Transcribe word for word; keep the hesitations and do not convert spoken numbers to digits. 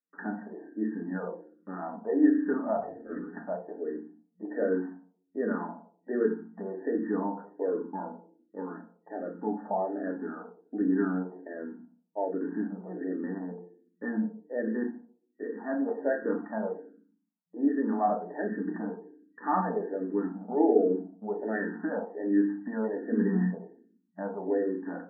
countries, Eastern Europe, um, they used cinema very effectively because, you know, they would they would say jokes or, or or kind of poke fun at their leaders and all the decisions that they made, and and it it had the effect of kind of easing a lot of the tension because communism would rule with an iron fist and use fear and intimidation as a way to